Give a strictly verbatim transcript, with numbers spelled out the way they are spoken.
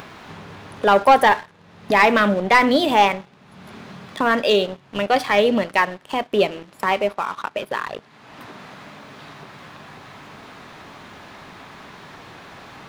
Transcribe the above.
เราก็จะย้ายมาหมุนด้านนี้แทนเท่านั้นเองมันก็ใช้เหมือนกันแค่เปลี่ยนซ้ายไปขวาขวาไปซ้าย